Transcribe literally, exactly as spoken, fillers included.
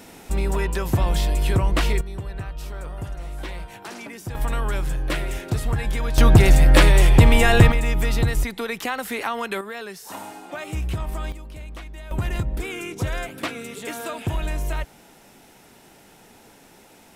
Me with devotion, you don't kick me when I trip. Yeah, I need to sip from the river. Ay, just wanna get what you giving. Ay, give me unlimited vision and see through the counterfeit. I want the realest. Where he come from, you can't get there with a P J. It's so full inside.